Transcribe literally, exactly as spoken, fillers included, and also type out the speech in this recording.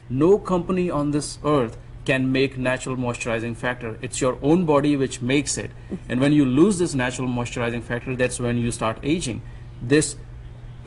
No company on this earth can make natural moisturizing factor. It's your own body which makes it. And when you lose this natural moisturizing factor, that's when you start aging. This